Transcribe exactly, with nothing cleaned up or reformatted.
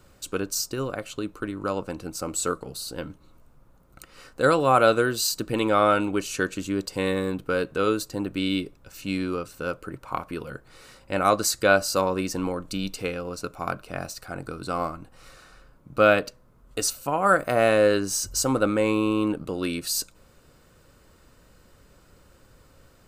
but it's still actually pretty relevant in some circles. And there are a lot of others depending on which churches you attend, but those tend to be a few of the pretty popular. And I'll discuss all these in more detail as the podcast kind of goes on. But as far as some of the main beliefs,